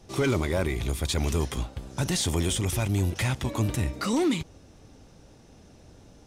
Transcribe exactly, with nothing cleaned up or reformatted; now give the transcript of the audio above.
Quello magari lo facciamo dopo. Adesso voglio solo farmi un capo con te. Come?